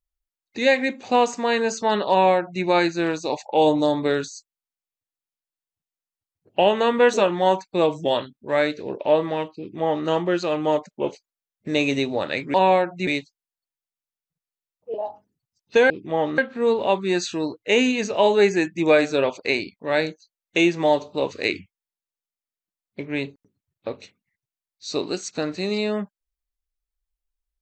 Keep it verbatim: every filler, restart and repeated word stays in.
Do you agree plus minus one are divisors of all numbers? All numbers are multiple of one, right? Or all multiple numbers are multiple of negative one. Agree? Are divided. Yeah. Third, third rule, obvious rule. A is always a divisor of A, right? A is multiple of A. Agreed? Okay. So let's continue.